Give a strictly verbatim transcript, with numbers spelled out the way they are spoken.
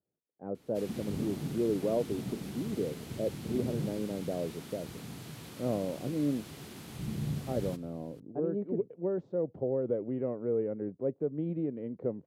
outside of someone who is really wealthy could read it at three hundred ninety-nine dollars a session. Oh, I mean, I don't know. We're, I mean, you could, we're so poor that we don't really under like the median income